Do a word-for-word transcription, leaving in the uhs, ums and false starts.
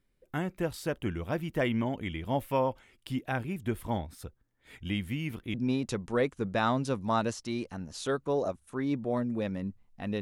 intercepte le ravitaillement et les renforts qui arrivent de France. Les vivres et me to break the bounds of modesty and the circle of free-born women and